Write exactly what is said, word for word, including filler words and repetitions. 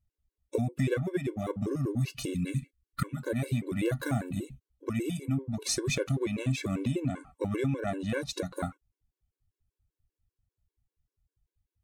Obupiira bubiri bwa bururu buhikiine kamwe kari ahaiguru y'akandi buri haihi n'obubokisi bushatu obwine enshondo ina oburi omu rangi ya kitaka.